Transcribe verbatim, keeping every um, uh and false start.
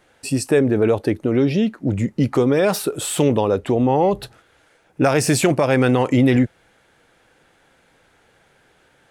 Les systèmes des valeurs technologiques ou du e-commerce sont dans la tourmente. La récession paraît maintenant inéluctable.